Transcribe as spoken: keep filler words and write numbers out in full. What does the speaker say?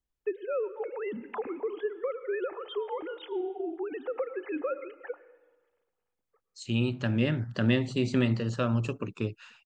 Sí, también, también sí, sí me interesaba mucho porque